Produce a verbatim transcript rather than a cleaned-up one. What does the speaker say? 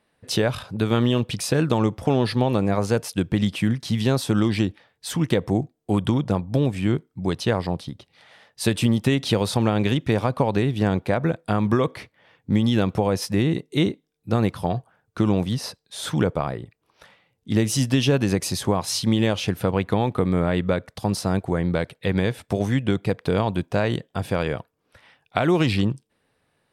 tiers de vingt millions de pixels dans le prolongement d'un ersatz de pellicule qui vient se loger sous le capot, au dos d'un bon vieux boîtier argentique. Cette unité qui ressemble à un grip est raccordée via un câble à un bloc muni d'un port S D et d'un écran que l'on visse sous l'appareil. Il existe déjà des accessoires similaires chez le fabricant comme I B A C trente-cinq ou I B A C M F pourvus de capteurs de taille inférieure. À l'origine,